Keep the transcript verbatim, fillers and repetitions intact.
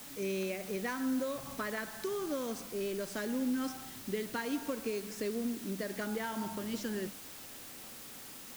eh, eh, dando para todos eh, los alumnos del país, porque según intercambiábamos con ellos